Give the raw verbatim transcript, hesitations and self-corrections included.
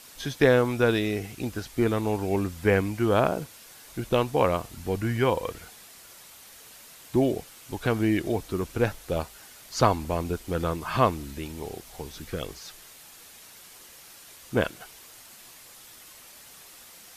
system där det inte spelar någon roll vem du är, utan bara vad du gör. Då, då kan vi återupprätta sambandet mellan handling och konsekvens. Men